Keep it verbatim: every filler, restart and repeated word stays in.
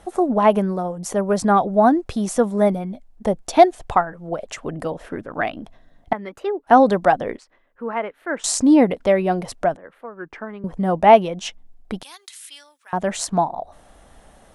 all the wagon loads there was not one piece of linen, the tenth part of which would go through the ring. And the two elder brothers, who had at first sneered at their youngest brother for returning with no baggage, began to feel rather small.